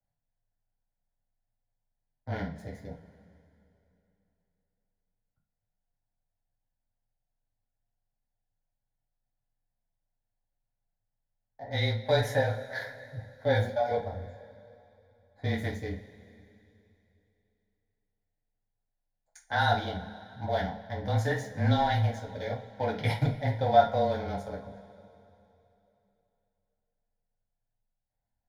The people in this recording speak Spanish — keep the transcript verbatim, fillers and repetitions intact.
Mm, sí, sí. Eh, puede ser, puede ser algo parecido. Sí, sí, sí. Ah, bien. Bueno, entonces no es eso, creo, porque esto va todo en una sola cosa.